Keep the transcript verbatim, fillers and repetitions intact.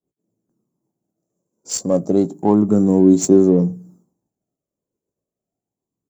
смотреть ольга новый сезон